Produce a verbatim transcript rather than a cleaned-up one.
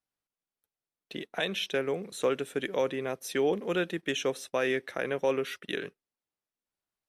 Die Einstellung sollte für die Ordination oder die Bischofsweihe keine Rolle spielen.